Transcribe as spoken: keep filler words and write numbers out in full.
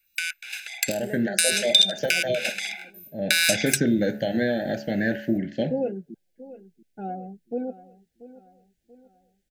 تعرف ان اساس اساسها اه اساس الطعميه اسمع ان هي الفول، صح؟ فول. اه فول.